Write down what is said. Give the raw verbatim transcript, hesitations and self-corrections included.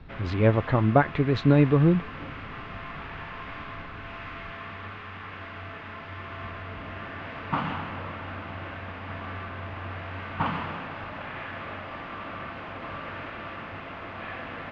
Has he ever come back to this neighbourhood?